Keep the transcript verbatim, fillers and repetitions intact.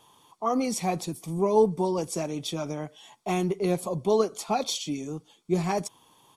Armies had to throw bullets at each other, and if a bullet touched you, you had